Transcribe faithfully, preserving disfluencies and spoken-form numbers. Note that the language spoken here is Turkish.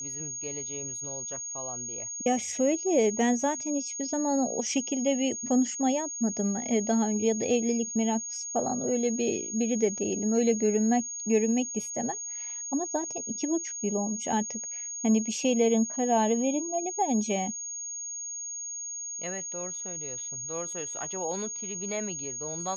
bizim geleceğimiz ne olacak falan diye. Ya şöyle, ben zaten hiçbir zaman o şekilde bir konuşma yapmadım e, daha önce, ya da evlilik meraklısı falan öyle bir biri de değilim. Öyle görünmek görünmek de istemem. Ama zaten iki buçuk yıl olmuş artık. Hani bir şeylerin kararı verilmeli bence. Evet, doğru söylüyorsun. Doğru söylüyorsun. Acaba onun tribine mi girdi? Ondan